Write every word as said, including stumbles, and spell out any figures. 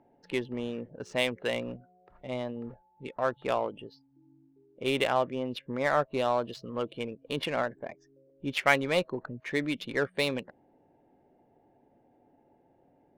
gives me the same thing. And the archaeologist. Aid Albion's premier archaeologist in locating ancient artifacts. Each find you make will contribute to your fame and